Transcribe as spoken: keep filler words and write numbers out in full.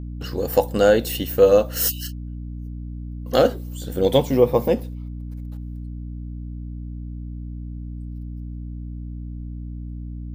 Je joue à Fortnite, FIFA. Ah ouais? Ça fait longtemps que tu joues à Fortnite?